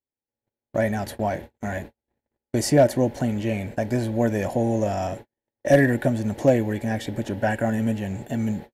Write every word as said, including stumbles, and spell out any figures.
Right now it's white. All right. But see how it's real plain Jane. Like this is where the whole uh, editor comes into play, where you can actually put your background image and, and